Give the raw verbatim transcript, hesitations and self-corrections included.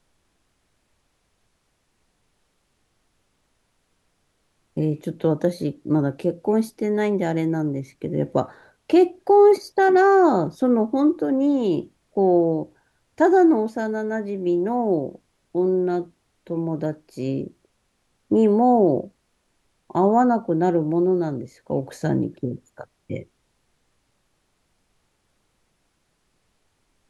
えーちょっと私、まだ結婚してないんであれなんですけど、やっぱ結婚したら、その本当に、こう、ただの幼馴染の女友達にも会わなくなるものなんですか？奥さんに気を使って。